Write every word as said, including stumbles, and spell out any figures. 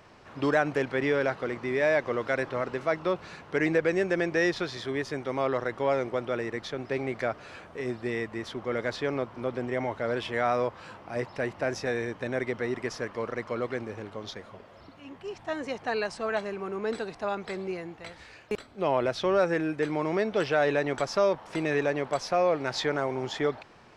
durante el periodo de las colectividades a colocar estos artefactos, pero independientemente de eso, si se hubiesen tomado los recaudos en cuanto a la dirección técnica eh, de, de su colocación, no, no tendríamos que haber llegado a esta instancia de tener que pedir que se recoloquen desde el Consejo. ¿En qué instancia están las obras del monumento que estaban pendientes? No, las obras del, del monumento ya el año pasado, fines del año pasado, Nación anunció